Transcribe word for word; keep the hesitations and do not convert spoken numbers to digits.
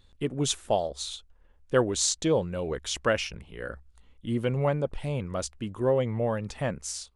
It was false. There was still no expression here, even when the pain must be growing more intense.